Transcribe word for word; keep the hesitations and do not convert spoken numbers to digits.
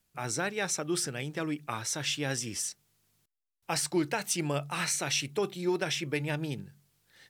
Azaria s-a dus înaintea lui Asa și i-a zis: Ascultați-mă, Asa și tot Iuda și Beniamin!